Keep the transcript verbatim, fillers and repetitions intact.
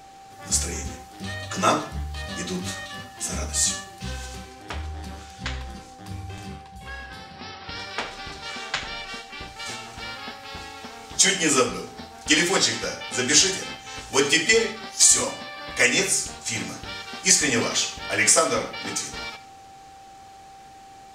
настроение. К нам идут за радостью. Чуть не забыл. Телефончик-то запишите. Вот теперь все. Конец фильма. Искренне ваш Александр Литвин.